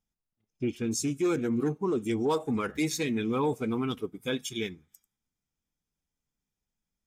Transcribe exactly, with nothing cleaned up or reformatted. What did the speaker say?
Su sencillo El Embrujo los llevó a convertirse en el nuevo fenómeno tropical chileno.